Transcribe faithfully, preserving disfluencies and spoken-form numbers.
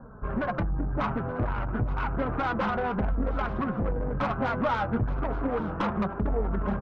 I can't find out everything like Bruce Wayne, dark eyed rising. So forty, that's my story.